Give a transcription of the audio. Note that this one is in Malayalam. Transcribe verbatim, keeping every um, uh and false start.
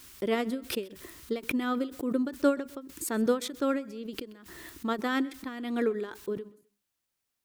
രാജു ഖേർ ലക്നൌവിൽ കുടുംബത്തോടൊപ്പം സന്തോഷത്തോടെ ജീവിക്കുന്ന മതാനുഷ്ഠാനങ്ങളുള്ള ഒരു